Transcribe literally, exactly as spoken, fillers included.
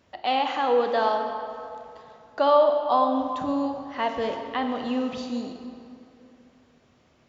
A held go on to have M U P